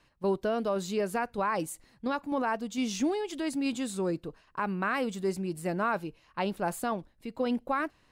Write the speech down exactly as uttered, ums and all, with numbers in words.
Voltando aos dias atuais, no acumulado de junho de dois mil e dezoito a maio de dois mil e dezenove, a inflação ficou em quatro